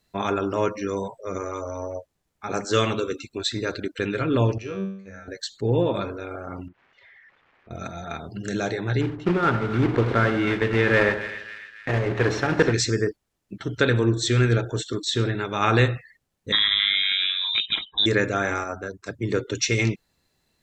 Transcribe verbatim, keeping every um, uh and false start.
all'alloggio, eh, alla zona dove ti è consigliato di prendere alloggio, che è all'Expo, al- eh, nell'area marittima, e lì potrai vedere, è interessante perché si vede tutta l'evoluzione della costruzione navale, eh, dire da, da- dal milleottocento